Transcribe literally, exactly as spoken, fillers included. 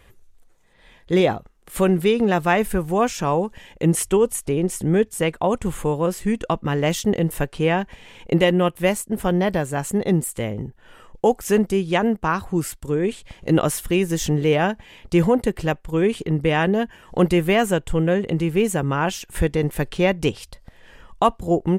Lea, von wegen Lawaai für Warschau in Staatsdienst möt sech Autofahrers hüt ob ma Läschen in Verkehr in der Nordwesten von Niedersachsen instellen. Ook sind die Jan Bachhusbrüch in ostfriesischen Leer, die Hunteklappbrüch in Berne und die Wesertunnel in die Wesermarsch für den Verkehr dicht. Obrupen